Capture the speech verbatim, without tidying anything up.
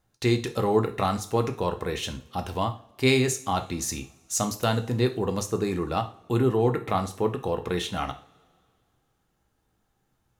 State road transport corporation അഥവാ K S R T C സംസ്ഥാനത്തിൻ്റെ ഉടമസ്ഥതയിലുള്ള ഒരു റോഡ് ട്രാൻസ്പോർട്ട് കോർപ്പറേഷനാണ്.